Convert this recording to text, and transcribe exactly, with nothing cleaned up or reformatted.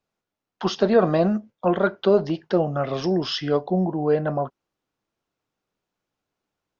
Posteriorment, el rector dicta una resolució congruent amb el